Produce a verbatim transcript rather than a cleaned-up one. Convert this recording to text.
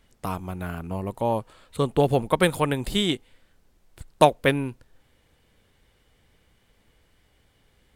ตามมานานเนาะแล้วก็ส่วนตัวผมก็เป็นคนหนึ่งที่ตกเป็น